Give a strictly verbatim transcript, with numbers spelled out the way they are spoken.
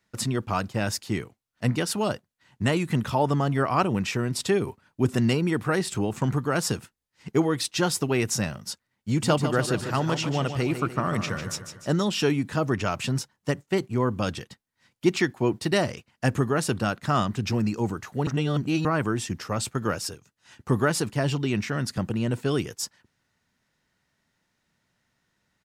That's in your podcast queue. And guess what? Now you can call them on your auto insurance too with the Name Your Price tool from Progressive. It works just the way it sounds. You tell, you tell Progressive, Progressive how much you want to pay for car insurance, insurance, and they'll show you coverage options that fit your budget. Get your quote today at Progressive dot com to join the over twenty million drivers who trust Progressive. Progressive Casualty Insurance Company and Affiliates.